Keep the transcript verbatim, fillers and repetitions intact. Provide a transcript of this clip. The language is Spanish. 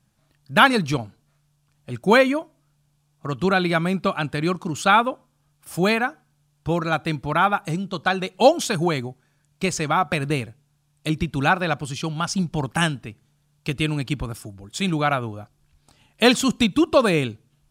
Daniel Jones, el cuello, rotura del ligamento anterior cruzado, fuera por la temporada. Es un total de once juegos que se va a perder el titular de la posición más importante que tiene un equipo de fútbol, sin lugar a duda. El sustituto de él,